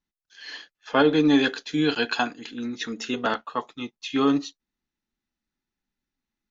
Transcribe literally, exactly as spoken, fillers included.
Folgende Lektüre kann ich Ihnen zum Thema Kognitions